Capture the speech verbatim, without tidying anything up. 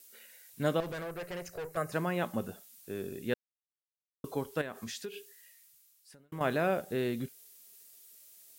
Nadal ben oradayken hiç kortta antrenman yapmadı. Ee, ya kortta yapmıştır. Sanırım hala e, güç